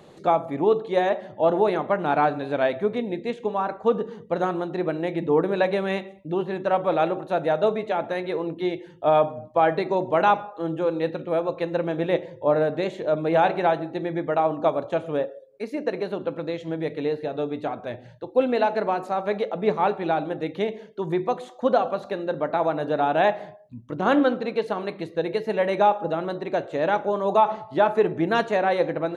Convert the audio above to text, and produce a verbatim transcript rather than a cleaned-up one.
का विरोध किया है और वो यहाँ पर नाराज नजर आए, क्योंकि नीतीश कुमार खुद प्रधानमंत्री बनने की दौड़ में लगे हुए हैं। दूसरी तरफ लालू प्रसाद यादव भी चाहते हैं कि उनकी पार्टी को बड़ा जो नेतृत्व है वो केंद्र में मिले और देश बिहार की राजनीति में भी बड़ा उनका वर्चस्व है। इसी तरीके से उत्तर प्रदेश में भी अखिलेश यादव भी चाहते हैं। तो कुल मिलाकर बात साफ है कि अभी हाल फिलहाल में देखें तो विपक्ष खुद आपस के अंदर बटा हुआ नजर आ रहा है। प्रधानमंत्री के सामने किस तरीके से लड़ेगा, प्रधानमंत्री का चेहरा कौन होगा, या फिर बिना चेहरा यह गठबंधन